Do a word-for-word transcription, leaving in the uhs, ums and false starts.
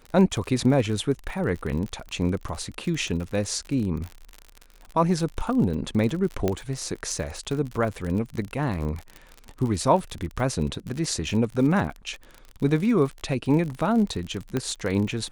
and took his measures with Peregrine touching the prosecution of their scheme, while his opponent made a report of his success to the brethren of the gang, who resolved to be present at the decision of the match, with a view of taking advantage of the stranger's